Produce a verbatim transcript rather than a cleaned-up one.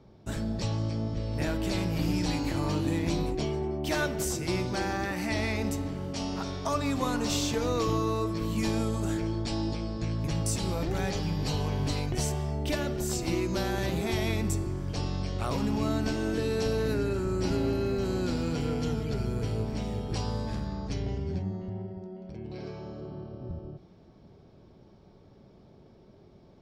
Now can you hear me calling? Come take my hand. I only want to show you into our bright new mornings. Come take my hand. I only want to love you.